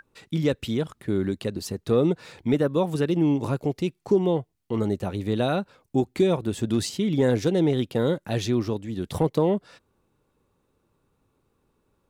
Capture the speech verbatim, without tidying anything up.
Il y a pire que le cas de cet homme, mais d'abord vous allez nous raconter comment on en est arrivé là. Au cœur de ce dossier, il y a un jeune Américain, âgé aujourd'hui de trente ans.